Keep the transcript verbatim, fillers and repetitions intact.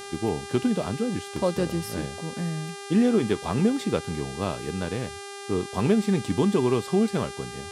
그리고 교통이 더 안 좋아질 수도 있어요. 더뎌질 수 네. 있고. 네. 일례로 이제 광명시 같은 경우가 옛날에 그 광명시는 기본적으로 서울 생활권이에요.